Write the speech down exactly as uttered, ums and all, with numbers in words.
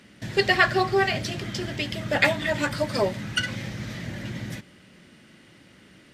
Put the hot cocoa in it and take it to the beacon, but I don't have hot cocoa.